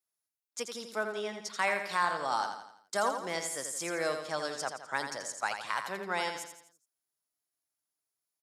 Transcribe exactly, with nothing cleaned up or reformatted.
from the entire catalog. Don't miss The Serial Killer's Apprentice by Katherine Rams.